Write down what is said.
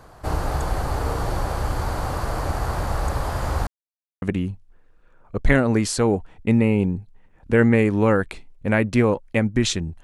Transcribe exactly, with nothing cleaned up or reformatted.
Apparently so inane, there may lurk an ideal ambition